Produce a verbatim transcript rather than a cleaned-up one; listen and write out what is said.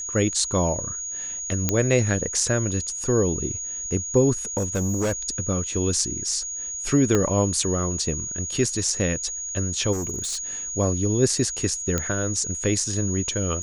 great scar. And when they had examined it thoroughly, they both of them wept about Ulysses, threw their arms around him, and kissed his head and shoulders, while Ulysses kissed their hands and faces in return,